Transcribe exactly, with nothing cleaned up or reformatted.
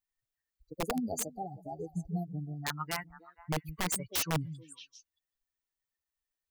Csak az ember a találta előtt, mint meggondolná magát, még tesz egy súlyt is.